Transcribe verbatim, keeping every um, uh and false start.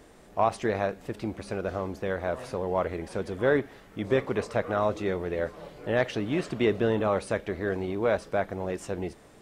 Austria had fifteen percent of the homes there have solar water heating. So it's a very ubiquitous technology over there. And it actually used to be a billion dollar sector here in the U S back in the late seventies.